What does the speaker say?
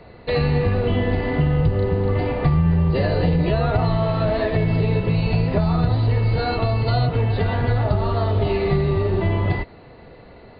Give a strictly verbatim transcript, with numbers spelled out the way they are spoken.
Telling your heart to be cautious of a lover trying to harm you.